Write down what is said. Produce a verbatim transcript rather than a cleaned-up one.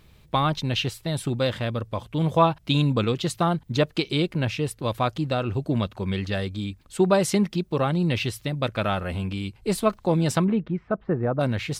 पाँच नशिस्तें सूबे खैबर पख्तूनख्वा, तीन बलोचिस्तान, जबकि एक नशिस्त वफाकी दारुल हुकूमत को मिल जाएगी। सूबा सिंध की पुरानी नशिस्तें बरकरार रहेंगी। इस वक्त कौमी असम्बली की सबसे ज्यादा नशिस्तें